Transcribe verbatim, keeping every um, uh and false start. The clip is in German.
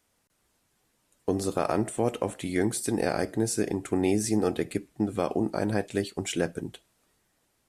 Unsere Antwort auf die jüngsten Ereignisse in Tunesien und Ägypten war uneinheitlich und schleppend.